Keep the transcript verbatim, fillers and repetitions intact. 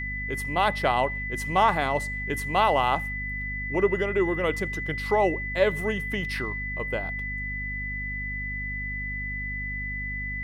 It's my child. It's my house. It's my life. What are we going to do? We're going to attempt to control every feature of that.